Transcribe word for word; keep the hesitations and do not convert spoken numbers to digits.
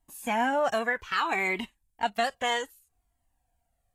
so overpowered about this.